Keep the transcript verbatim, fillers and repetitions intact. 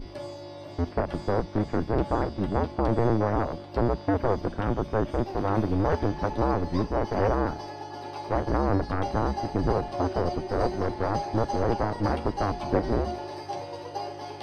Each episode features insights you won't find anywhere else from the center of the conversation surrounding emerging technologies like A I. Right now on the podcast, you can hear a special episode where Brad Smith lays out Microsoft's business